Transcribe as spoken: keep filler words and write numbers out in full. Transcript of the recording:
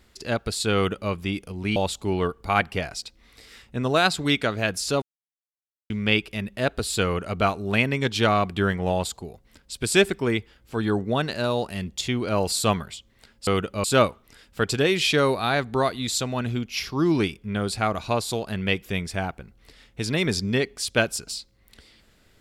episode of the Elite Ball Schooler podcast. In the last week, I've had several to make an episode about landing a job during law school, specifically for your one L and two L summers. So, for today's show, I have brought you someone who truly knows how to hustle and make things happen. His name is Nick Spetsis.